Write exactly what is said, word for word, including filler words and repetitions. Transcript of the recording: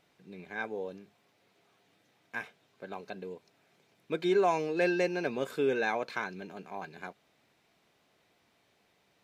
หนึ่งห้าโวลต์อ่ะไปลองกันดูเมื่อกี้ลองเล่นๆนั่นแหละเมื่อคืนแล้วฐานมันอ่อนๆนะครับ